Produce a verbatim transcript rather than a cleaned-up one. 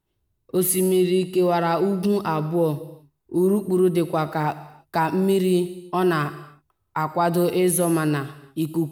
Osimiri kewara ugwu abụọ, urukpuru dịkwa ka ka mmiri ọ na-akwado ịzọ mana ikuku